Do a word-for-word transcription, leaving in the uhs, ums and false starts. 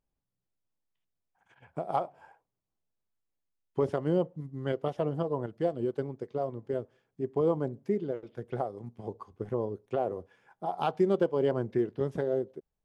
Ah, pues a mí me, me pasa lo mismo con el piano. Yo tengo un teclado en un piano y puedo mentirle al teclado un poco, pero claro, a, a ti no te podría mentir. Tú ense-